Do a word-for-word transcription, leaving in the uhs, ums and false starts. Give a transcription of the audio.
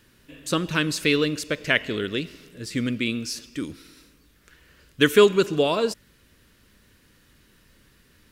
sometimes failing spectacularly, as human beings do. They're filled with laws